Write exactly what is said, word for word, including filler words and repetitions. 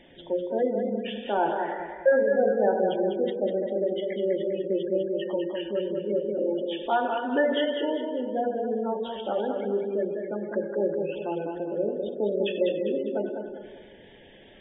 Consegue estar levantadas justamente nas crianças das linhas com que costumamos ver neste espaço, mas utilizando o nosso restaurante, iniciando São catorze restaurante, com os serviços,